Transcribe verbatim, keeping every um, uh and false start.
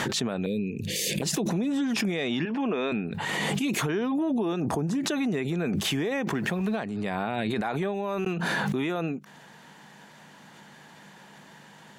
그렇지만은 아직도 국민들 중에 일부는 이게 결국은 본질적인 얘기는 기회 불평등 아니냐. 이게 나경원 의원